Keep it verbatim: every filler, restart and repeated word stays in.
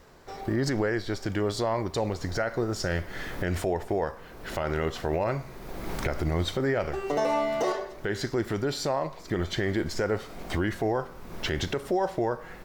The easy way is just to do a song that's almost exactly the same in four four. You find the notes for one, got the notes for the other. Basically for this song, it's going to change it instead of three four, change it to four four,